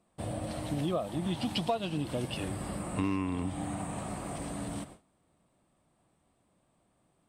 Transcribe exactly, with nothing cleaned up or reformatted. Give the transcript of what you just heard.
이와 여기 쭉쭉 빠져주니까 이렇게. 음.